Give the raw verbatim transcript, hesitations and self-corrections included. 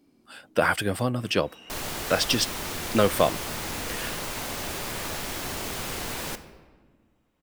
that have to go and find another job. That's just no fun.